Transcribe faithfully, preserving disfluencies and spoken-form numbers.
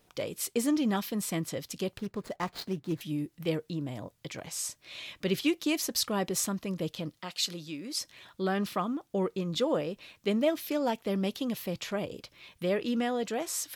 updates isn't enough incentive to get people to actually give you their email address. But if you give subscribers something they can actually use, learn from, or enjoy, then they'll feel like they're making a fair trade. Their email address